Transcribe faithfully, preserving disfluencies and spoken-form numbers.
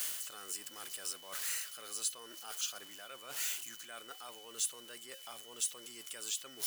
tranzit markazi bor. Qirg'iziston AQSh harbiylari va yuklarni Afg'onistondagi Afg'onistonga yetkazishda